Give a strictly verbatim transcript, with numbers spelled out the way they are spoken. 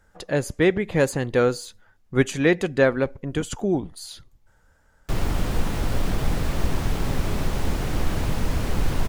as baby care centers, which later developed into schools.